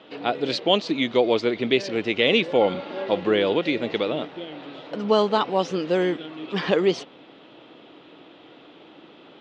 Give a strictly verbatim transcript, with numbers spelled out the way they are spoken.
Uh, the response that you got was that it can basically take any form of Braille. What do you think about that? Well, that wasn't the response.